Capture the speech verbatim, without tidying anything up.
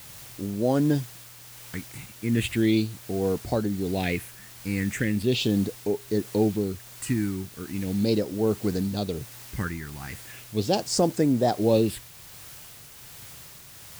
one industry or part of your life and transitioned it over to, or, you know, made it work with another part of your life. Was that something that was